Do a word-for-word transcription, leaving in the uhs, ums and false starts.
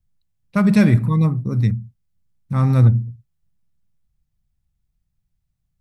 Tabii tabii, konu o değil. Anladım.